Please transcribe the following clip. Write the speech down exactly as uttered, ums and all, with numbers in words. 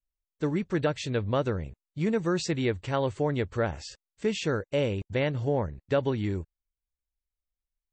The Reproduction of Mothering. University of California Press. Fisher, A., Van Horn, W.